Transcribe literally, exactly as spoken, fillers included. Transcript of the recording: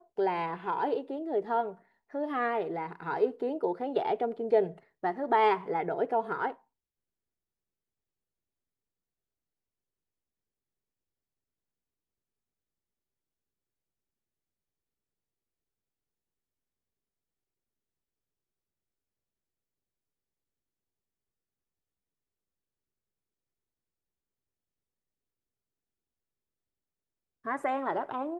là hỏi ý kiến người thân, thứ hai là hỏi ý kiến của khán giả trong chương trình, và thứ ba là đổi câu hỏi. Hoa sen là đáp án